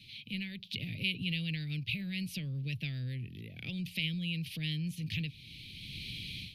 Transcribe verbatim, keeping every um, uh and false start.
in our, you know, in our own parents or with our own family and friends, and kind of